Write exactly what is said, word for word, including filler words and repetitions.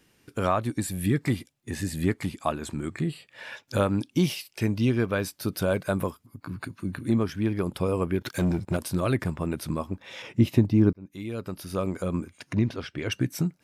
Radio ist wirklich, es ist wirklich alles möglich. Ähm, ich tendiere, weil es zurzeit einfach immer schwieriger und teurer wird, eine nationale Kampagne zu machen. Ich tendiere dann eher dann zu sagen, ähm, nimm's auf Speerspitzen.